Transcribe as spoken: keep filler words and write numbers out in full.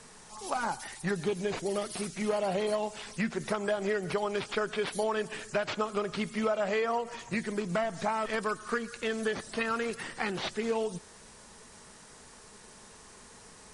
Why? Your goodness will not keep you out of hell. You could come down here and join this church this morning. That's not going to keep you out of hell. You can be baptized every creek in this county and still